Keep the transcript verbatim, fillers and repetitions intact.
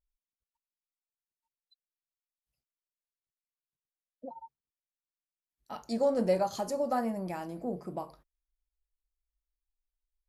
아, 이거는 내가 가지고 다니는 게 아니고 그 막